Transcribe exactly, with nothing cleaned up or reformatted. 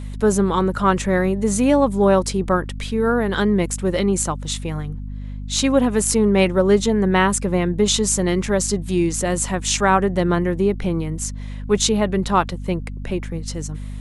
bosom, on the contrary, the zeal of loyalty burnt pure and unmixed with any selfish feeling. She would have as soon made religion the mask of ambitious and interested views as have shrouded them under the opinions which she had been taught to think patriotism.